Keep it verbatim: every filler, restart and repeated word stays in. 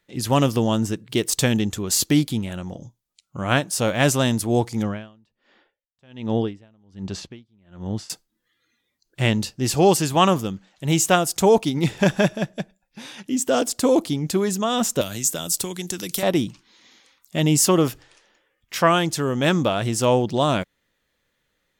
is one of the ones that gets turned into a speaking animal, right? So Aslan's walking around, turning all these animals into speaking animals, and this horse is one of them, and he starts talking. He starts talking to his master. He starts talking to the caddy, and he's sort of trying to remember his old life.